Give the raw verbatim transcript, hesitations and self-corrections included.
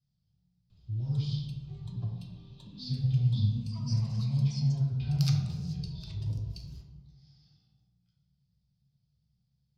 Worse symptoms are a much harder time than this.